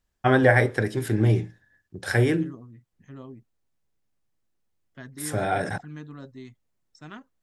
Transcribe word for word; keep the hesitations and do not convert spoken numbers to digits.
عمل لي عائد ثلاثين في المية. متخيل؟ حلو قوي، حلو قوي. فقد ايه ف بقى ثلاثين في المية دول؟ قد ايه؟ سنة؟